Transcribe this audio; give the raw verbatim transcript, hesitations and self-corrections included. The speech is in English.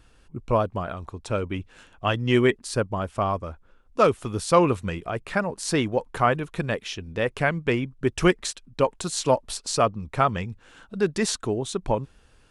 replied my uncle Toby. I knew it, said my father, though for the soul of me I cannot see what kind of connection there can be betwixt Doctor Slop's sudden coming and a discourse upon